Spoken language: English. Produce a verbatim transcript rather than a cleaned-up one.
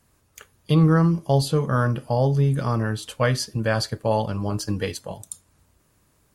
Ingram also earned All-League honors twice in basketball and once in baseball.